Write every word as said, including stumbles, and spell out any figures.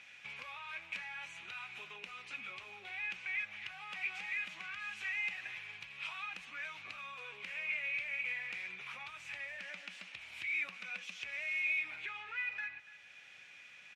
Broadcast live for the world to know. Nations rising, hearts will blow. Yeah, yeah, yeah, yeah. In the crosshairs, feel the shame. You're in the